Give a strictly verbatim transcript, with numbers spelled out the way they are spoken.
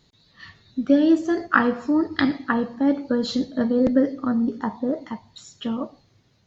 There is an iPhone and iPad version available on the Apple App Store.